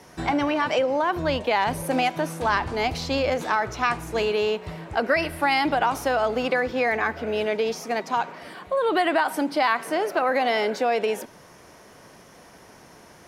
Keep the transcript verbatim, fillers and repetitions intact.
And then we have a lovely guest, Samantha Slapnick. She is our tax lady, a great friend, but also a leader here in our community. She's going to talk a little bit about some taxes, but we're going to enjoy these.